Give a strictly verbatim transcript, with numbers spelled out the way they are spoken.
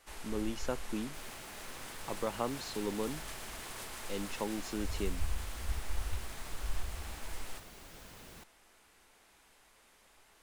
Melissa Kwee, Abraham Solomon, and Chong Tze Chien.